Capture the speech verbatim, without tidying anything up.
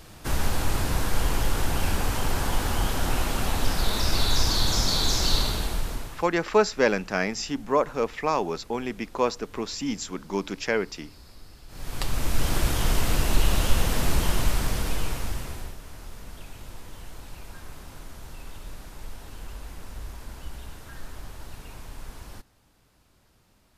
For their first Valentine's, he brought her flowers only because the proceeds would go to charity.